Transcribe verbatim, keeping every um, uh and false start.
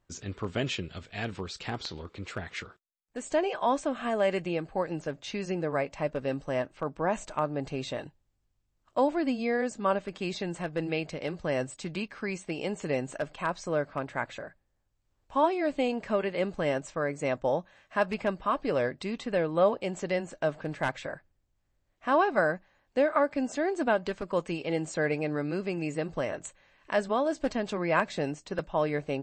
and prevention of adverse capsular contracture. The study also highlighted the importance of choosing the right type of implant for breast augmentation. Over the years, modifications have been made to implants to decrease the incidence of capsular contracture. Polyurethane-coated implants, for example, have become popular due to their low incidence of contracture. However, there are concerns about difficulty in inserting and removing these implants, as well as potential reactions to the polyurethane